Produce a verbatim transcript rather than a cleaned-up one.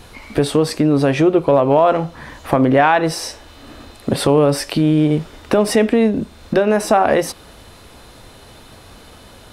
pessoas que nos ajudam, colaboram, familiares, pessoas que estão sempre dando essa... Esse